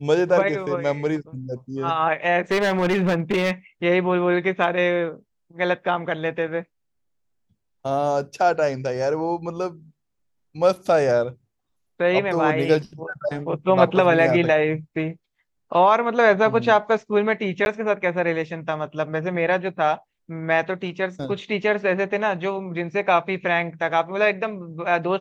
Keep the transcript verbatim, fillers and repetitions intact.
मजेदार वही किस्से, वही। मेमोरीज बन जाती है। हाँ ऐसे मेमोरीज बनती हैं, यही बोल बोल के सारे गलत काम कर लेते थे। हाँ अच्छा टाइम था यार वो, मतलब मस्त था यार। सही अब में तो वो भाई, निकल वो, चुका टाइम, वो तो वापस मतलब भी नहीं अलग ही आता। लाइफ थी। और मतलब ऐसा कुछ हम्म। आपका स्कूल में टीचर्स के साथ कैसा रिलेशन था? मतलब वैसे मेरा जो था, मैं तो टीचर्स, हाँ, कुछ टीचर्स ऐसे थे ना जो जिनसे काफी फ्रैंक था, काफी मतलब एकदम अ, दोस्त